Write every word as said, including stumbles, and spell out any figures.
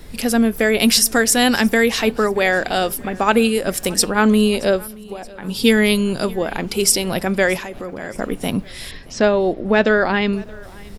Because I'm a very anxious person, I'm very hyper aware of my body, of things around me, of what I'm hearing, of what I'm tasting. Like, I'm very hyper aware of everything. So whether I'm